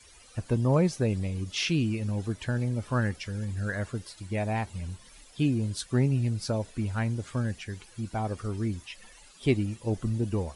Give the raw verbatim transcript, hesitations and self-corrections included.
At the noise they made, she in overturning the furniture in her efforts to get at him, he in screening himself behind the furniture to keep out of her reach, Kitty opened the door.